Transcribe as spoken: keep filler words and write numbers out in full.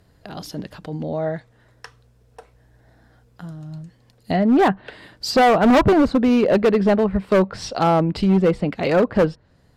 I'll send a couple more. Um, and yeah, so I'm hoping this will be a good example for folks um, to use async I O, because